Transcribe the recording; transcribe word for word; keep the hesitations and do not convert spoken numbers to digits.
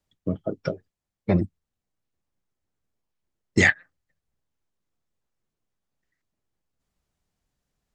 Perfecto. Bueno, ya.